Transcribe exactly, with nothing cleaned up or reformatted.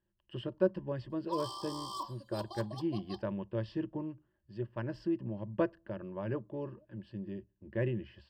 ژُسَتتھ وٲنٛسہِ منٛز ٲس تٔمۍ سٕنٛز کارکردگی ییٖژاہ مُتٲثر کُن زِ فنس سۭتۍ محبت کرن والیٚو کوٚر أمۍ سٕنٛدِ گرِ نِشست